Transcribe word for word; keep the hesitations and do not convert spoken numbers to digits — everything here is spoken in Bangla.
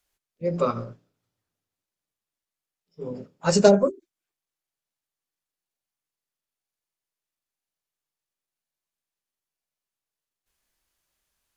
এ বাবা। ও, আচ্ছা তারপর?